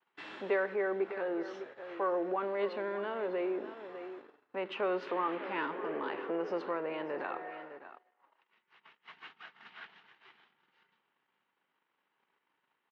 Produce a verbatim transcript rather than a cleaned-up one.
they're here because for one reason or another they they chose the wrong path in life, and this is where they ended up.